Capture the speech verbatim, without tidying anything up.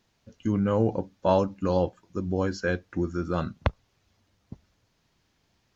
“You know about love,” the boy said to the sun.